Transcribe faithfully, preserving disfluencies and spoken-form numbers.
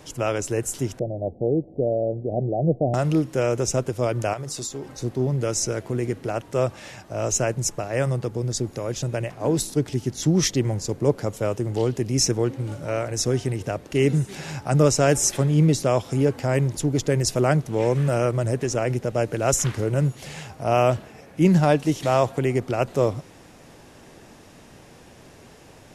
war es letztlich dann ein Erfolg. Wir haben lange verhandelt. Das hatte vor allem damit zu, zu tun, dass Kollege Platter seitens Bayern und der Bundesrepublik Deutschland eine ausdrückliche Zustimmung zur Blockabfertigung wollte. Diese wollten eine solche nicht abgeben. Andererseits von ihm ist auch hier kein Zugeständnis verlangt worden. Man hätte es eigentlich dabei belassen können. Inhaltlich war auch Kollege Platter